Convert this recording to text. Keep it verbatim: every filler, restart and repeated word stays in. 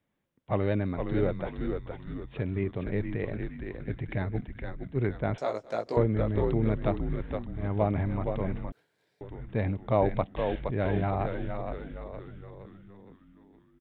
paljon enemmän paljon työtä, työtä sen liiton eteen, eteen että ikään kuin yritetään saada tämä toimia, me tunneta, meidän vanhemmat on tehnyt kaupat ja, ja, ja